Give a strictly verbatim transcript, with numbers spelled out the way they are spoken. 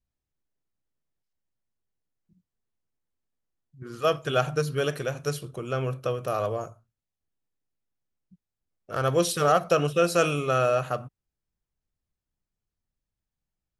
بالظبط، الاحداث بيقول لك الاحداث كلها مرتبطه على بعض. انا بص، انا اكتر مسلسل آه، حب